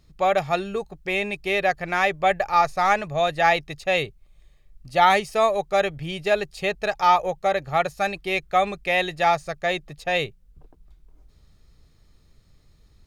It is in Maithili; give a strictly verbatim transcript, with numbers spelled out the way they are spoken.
पर हल्लुक पेनके रखनाइ बड्ड आसान भऽ जाइत छै, जाहिसँ ओकर भीजल क्षेत्र आ ओकर घर्षणके कम कयल जा सकैत छै।